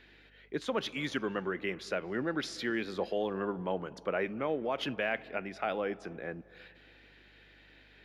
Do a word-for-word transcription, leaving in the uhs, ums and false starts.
It's so much easier to remember a game seven. We remember series as a whole and remember moments, but I know watching back on these highlights and, and